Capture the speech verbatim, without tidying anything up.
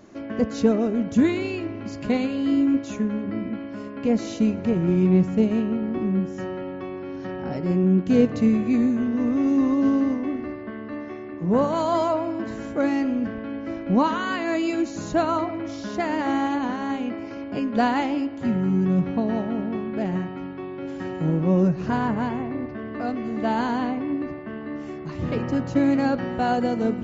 that your dreams came true. Guess she gave you things I didn't give to you. Old friend, why are you so shy? Ain't like you to hold back or hide from the light. I hate to turn up out of the